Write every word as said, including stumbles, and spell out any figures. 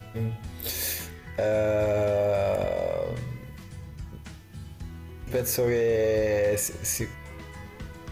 Uh, penso che si, si,